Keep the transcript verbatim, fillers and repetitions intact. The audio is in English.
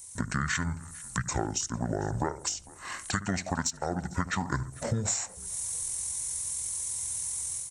Vacation, because they rely on recs. Take those credits out of the picture and poof,